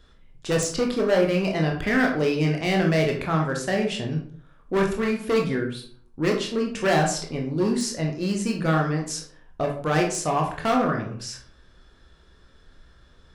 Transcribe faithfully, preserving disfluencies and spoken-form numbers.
Gesticulating and apparently in animated conversation were three figures, richly dressed in loose and easy garments of bright soft colorings.